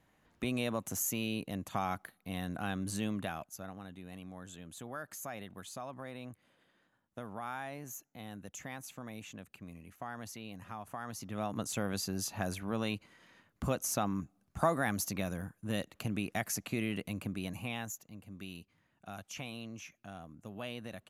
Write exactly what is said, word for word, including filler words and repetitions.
being able to see and talk, and I'm zoomed out, so I don't want to do any more Zoom. So we're excited. We're celebrating the rise and the transformation of community pharmacy and how Pharmacy Development Services has really put some programs together that can be executed and can be enhanced and can be uh, change um, the way that a